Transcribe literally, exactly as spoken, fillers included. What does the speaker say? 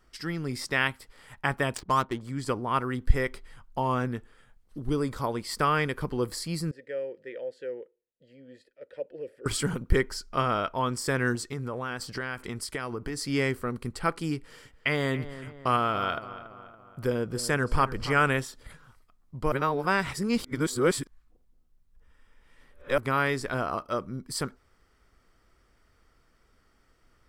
extremely stacked at that spot. They used a lottery pick on Willie Cauley-Stein a couple of seasons ago. They also used a couple of first-round picks uh, on centers in the last draft in Skal Labissiere from Kentucky and uh, the the center Papagiannis. But guys, uh, uh, some